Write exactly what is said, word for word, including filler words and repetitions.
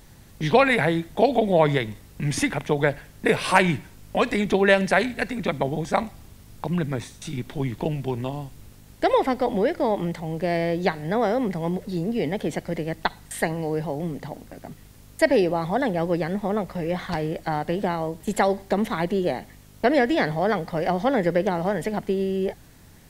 如果你係嗰個外形唔適合做嘅，你係我一定要做靚仔，一定要做服務生，咁你咪事倍而功半咯。咁我發覺每一個唔同嘅人啦，或者唔同嘅演員咧，其實佢哋嘅特性會好唔同嘅咁。即係譬如話，可能有個人可能佢係誒比較節奏感快啲嘅，咁有啲人可能佢又可能就比較可能適合啲